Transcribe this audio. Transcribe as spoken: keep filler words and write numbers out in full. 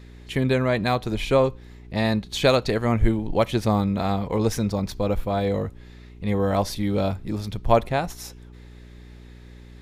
tuned in right now to the show. And shout out to everyone who watches on uh, or listens on Spotify or anywhere else you uh, you listen to podcasts.